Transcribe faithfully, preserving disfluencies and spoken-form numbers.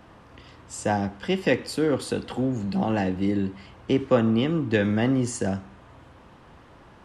Sa préfecture se trouve dans la ville éponyme de Manisa.